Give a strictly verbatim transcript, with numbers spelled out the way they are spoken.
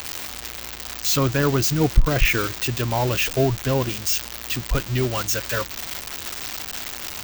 So there was no pressure to demolish old buildings to put new ones at their